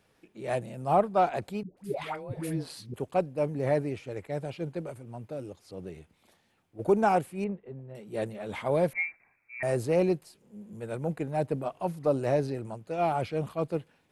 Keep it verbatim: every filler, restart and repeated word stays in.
يعني النهارده اكيد في حوافز تقدم لهذه الشركات عشان تبقى في المنطقه الاقتصاديه، وكنا عارفين ان يعني الحوافز ما زالت من الممكن انها تبقى افضل لهذه المنطقه عشان خاطر